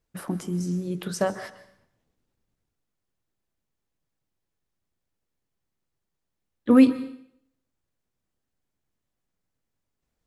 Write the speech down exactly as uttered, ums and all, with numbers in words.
fantasy et tout ça. Oui,